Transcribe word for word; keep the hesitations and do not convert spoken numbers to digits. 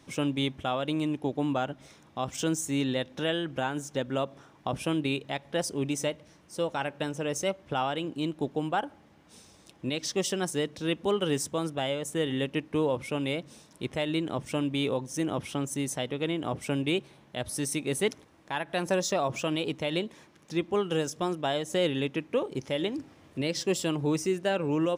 Option B, flowering in cucumber. Option C, lateral branch develop. Option D, Actus weedicide. So correct answer is flowering in cucumber. Next question is triple response bioassay related to option A, ethylene, option B, oxygen, option C, cytokinin, option D, abscisic acid. Correct answer is option A, ethylene. Triple response bioassay related to ethylene. Next question, which is the rule of